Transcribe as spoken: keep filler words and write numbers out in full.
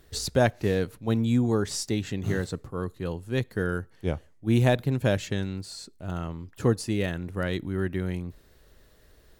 perspective, when you were stationed here as a parochial vicar, yeah, we had confessions um, towards the end, right? We were doing